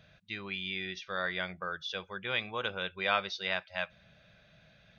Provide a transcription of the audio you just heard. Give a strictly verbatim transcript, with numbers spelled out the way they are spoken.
do we use for our young birds? So if we're doing widowhood, we obviously have to have